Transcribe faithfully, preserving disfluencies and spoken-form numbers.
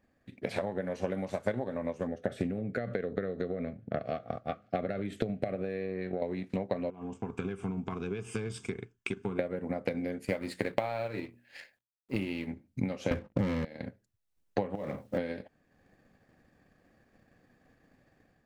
Es algo que no solemos hacer porque no nos vemos casi nunca, pero creo que, bueno, a, a, a, habrá visto un par de, o ¿no? cuando hablamos por teléfono un par de veces, que, que puede haber una tendencia a discrepar y, y no sé, eh, pues bueno... Eh,